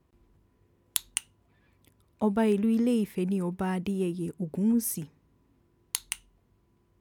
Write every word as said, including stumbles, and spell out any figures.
Ọba ìlú Ilé-Ifẹ̀ ni Ọba Adéyẹyè Ògúnwùsì.